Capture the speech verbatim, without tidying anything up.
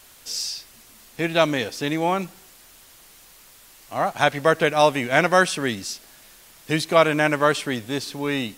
Who did I miss? Anyone? All right. Happy birthday to all of you. Anniversaries. Who's got an anniversary this week?